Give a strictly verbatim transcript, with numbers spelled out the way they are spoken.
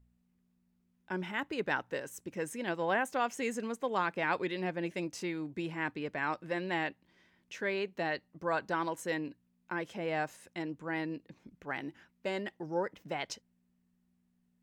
I'm happy about this because, you know, the last offseason was the lockout. We didn't have anything to be happy about. Then that trade that brought Donaldson, I K F, and Bren, Bren, Ben Rortvedt